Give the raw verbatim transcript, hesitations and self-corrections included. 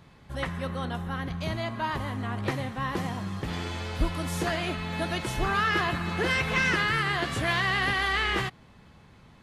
Think you're gonna find anybody, not anybody, who can say that they tried like I tried.